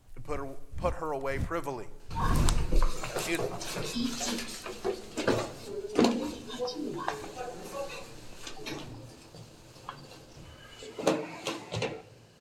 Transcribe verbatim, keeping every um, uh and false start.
to put her, put her away privily. She,